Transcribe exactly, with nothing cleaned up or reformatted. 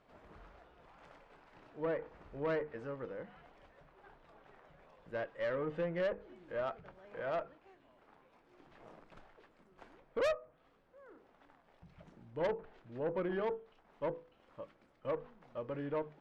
Wait, wait, is it over there? Is that arrow thing it? Yeah, yeah. Whoop! Bop, whoopity up, up, up, uppity up,